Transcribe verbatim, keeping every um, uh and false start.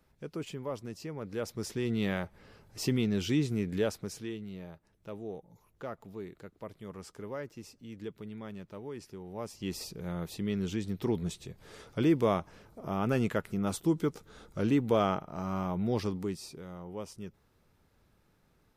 Это очень важная тема для осмысления семейной жизни, для осмысления того, как вы, как партнер, раскрываетесь, и для понимания того, если у вас есть в семейной жизни трудности. Либо она никак не наступит, либо, может быть, у вас нет